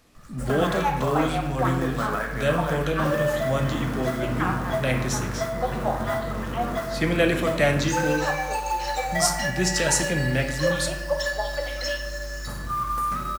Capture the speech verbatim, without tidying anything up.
Both of those modules, then total number of one G port will be ninety-six. Similarly for ten G port, this, this chassis can maximum